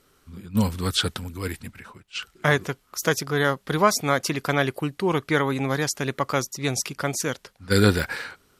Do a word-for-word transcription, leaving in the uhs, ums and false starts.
Ну, а в двадцатом говорить не приходится. А это, кстати говоря, при вас на телеканале «Культура» первого января стали показывать Венский концерт. Да-да-да.